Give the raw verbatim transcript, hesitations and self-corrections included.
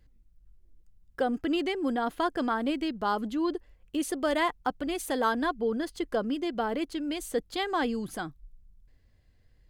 Company दे मुनाफा कमाने दे बावजूद इस ब'रै अपने सलाना बोनस च कमी दे बारे च में सच्चैं मायूस आं।